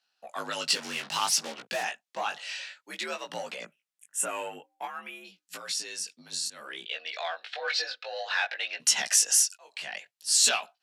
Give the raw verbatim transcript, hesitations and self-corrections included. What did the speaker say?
are relatively impossible to bet, but we do have a bowl game. So, Army versus Missouri in the Armed Forces Bowl happening in Texas. Okay, so,